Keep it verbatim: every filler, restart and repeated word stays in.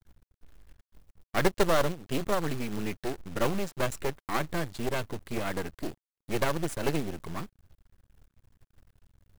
அடுத்த வாரம் தீபாவளியை முன்னிட்டு பிரௌனிஸ் பாஸ்கெட் ஆட்டா ஜீரா குக்கி ஆர்டருக்கு ஏதாவது சலுகை இருக்குமா?